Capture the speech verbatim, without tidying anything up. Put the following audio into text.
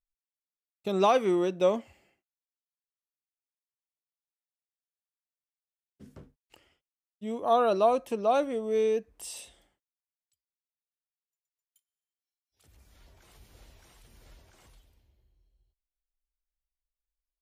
Can live view it though. You are allowed to live view it.